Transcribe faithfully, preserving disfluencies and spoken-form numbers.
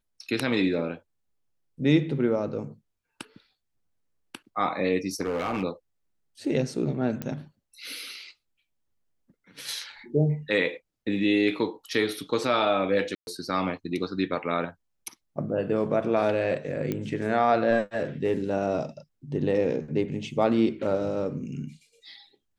Che esami devi dare? Diritto privato. Ah, e ti stai lavorando? Sì, assolutamente. E, e di, co- cioè, su cosa verge questo esame? Di cosa devi parlare? Vabbè, devo parlare eh, in generale del- delle- dei principali ehm,